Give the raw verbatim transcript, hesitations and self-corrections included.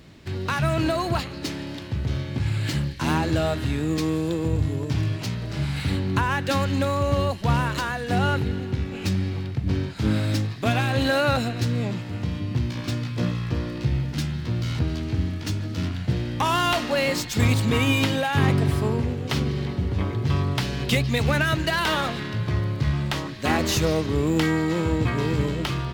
I don't know why I love you. I don't know why I love you, but I love you. Always treat me like a fool. Kick me when I'm down. That's your rule.